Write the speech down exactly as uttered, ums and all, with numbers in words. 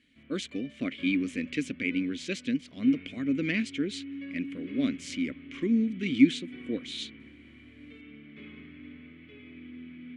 Erskine thought he was anticipating resistance on the part of the masters, and for once he approved the use of force.